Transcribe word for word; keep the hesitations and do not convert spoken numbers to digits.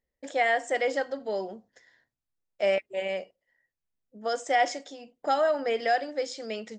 Que é a cereja do bolo. É, você acha que qual é o melhor investimento